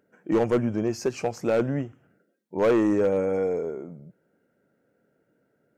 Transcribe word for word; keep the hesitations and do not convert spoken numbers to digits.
Et on va lui donner cette chance-là à lui. Ouais, et euh,